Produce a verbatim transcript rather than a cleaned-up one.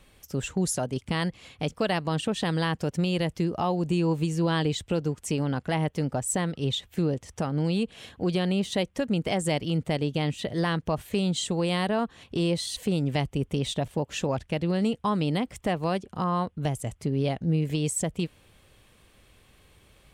huszadikán egy korábban sosem látott méretű audiovizuális produkciónak lehetünk a szem és fült tanúi, ugyanis egy több mint ezer intelligens lámpa fénysójára és fényvetítésre fog sor kerülni, aminek te vagy a vezetője, művészeti